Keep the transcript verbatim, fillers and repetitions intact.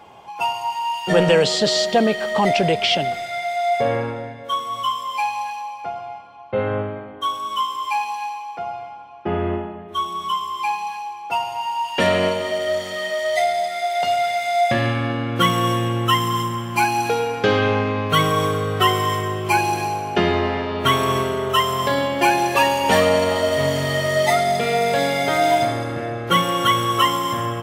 when there is systemic contradiction.